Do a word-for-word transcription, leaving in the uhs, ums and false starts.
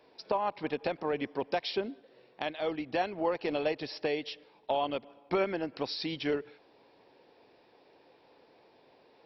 Start with a temporary protection and only then work in a later stage on a permanent procedure